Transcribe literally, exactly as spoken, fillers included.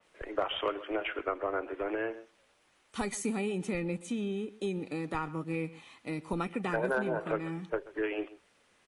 این بخش سوالتون نشدم رانندگانه تاکسی های اینترنتی این در واقع کمک رو دریافت نمی‌کنه؟